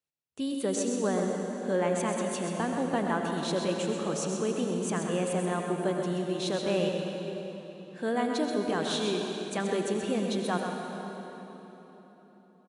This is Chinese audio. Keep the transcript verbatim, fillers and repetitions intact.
第一则新闻：荷兰夏季前颁布半导体设备出口新规定，影响 A S M L 部分 D U V 设备。荷兰政府表示，将对晶片制造